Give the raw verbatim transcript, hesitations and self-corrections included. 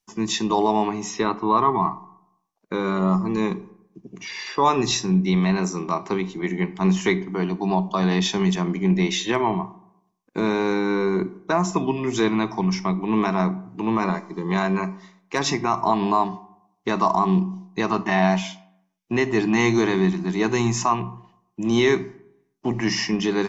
içinde olamama hissiyatı var ama e, hani şu an için diyeyim en azından. Tabii ki bir gün hani sürekli böyle bu moddayla yaşamayacağım, bir gün değişeceğim ama e, ben aslında bunun üzerine konuşmak, bunu merak bunu merak ediyorum. Yani gerçekten anlam ya da an ya da değer nedir, neye göre verilir ya da insan niye bu düşünceleri